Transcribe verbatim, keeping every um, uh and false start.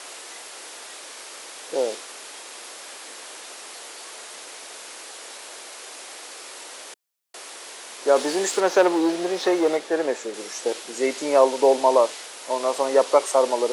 Tuh. Ya bizim işte mesela bu İzmir'in şey yemekleri meşhurdur işte. Zeytinyağlı dolmalar, ondan sonra yaprak sarmaları.